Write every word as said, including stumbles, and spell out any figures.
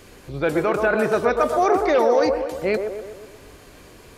Su servidor Charlie Zazueta, porque hoy... Eh,